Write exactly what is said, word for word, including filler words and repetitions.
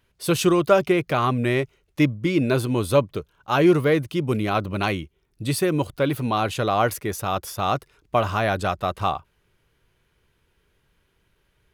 سشروتا کے کام نے طبی نظم و ضبط آیوروید کی بنیاد بنائی، جسے مختلف مارشل آرٹس کے ساتھ ساتھ پڑھایا جاتا تھا۔